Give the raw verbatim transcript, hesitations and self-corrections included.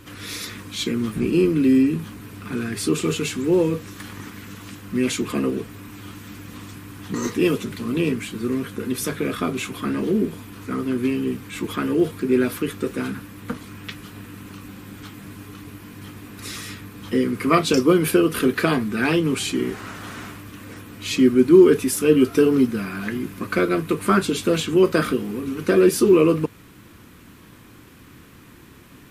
שהם מביאים לי על האיסור שלוש השבועות מהשולחן ערוך. זאת אומרת, אם אתם טוענים שזה לא נפסק להלכה בשולחן ערוך, למה אתם מביאים לי שולחן ערוך כדי להפריך את הטענה? מכיוון שהגויים הפרו את חלקם, דהיינו ש... שיבדו את ישראל יותר מדי, פקע גם תוקפן של שתי השבועות האחרות, ובטל האיסור לעלות ב...